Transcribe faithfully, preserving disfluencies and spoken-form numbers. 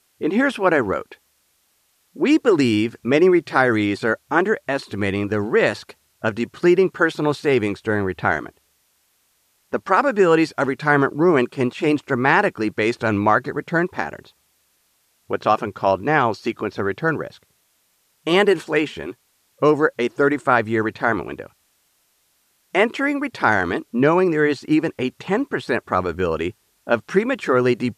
And here's what I wrote. We believe many retirees are underestimating the risk of depleting personal savings during retirement. The probabilities of retirement ruin can change dramatically based on market return patterns, what's often called now sequence of return risk, and inflation over a thirty-five year retirement window. Entering retirement knowing there is even a ten percent probability of prematurely de-